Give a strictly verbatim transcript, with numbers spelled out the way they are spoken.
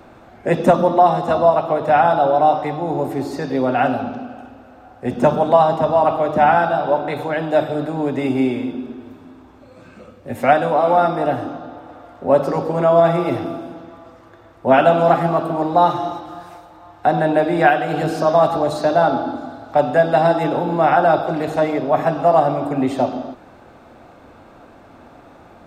اتقوا الله تبارك وتعالى وراقبوه في السر والعلن. اتقوا الله تبارك وتعالى وقفوا عند حدوده، افعلوا أوامره واتركوا نواهيه. واعلموا رحمكم الله أن النبي عليه الصلاة والسلام قد دل هذه الأمة على كل خير وحذرها من كل شر.